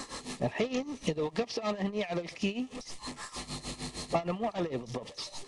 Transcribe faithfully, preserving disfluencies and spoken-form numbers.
الحين اذا وقفت انا هني على الكي انا مو عليه بالضبط،